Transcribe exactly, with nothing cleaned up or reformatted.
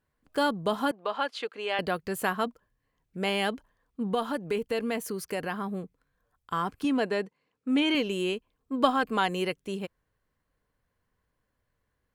का बहुत बहुत शुक्रिया डॉक्टर साहब। मैं अब बहुत बेहतर महसूस कर रहा हूँ। आपकी मदद मेरे लिए बहुत मायने रखती है।